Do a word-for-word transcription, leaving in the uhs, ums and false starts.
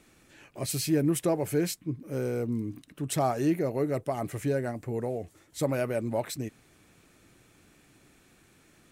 Og så siger jeg, nu stopper festen. Øhm, du tager ikke og rykker et barn for fjerde gang på et år. Så må jeg være den voksne.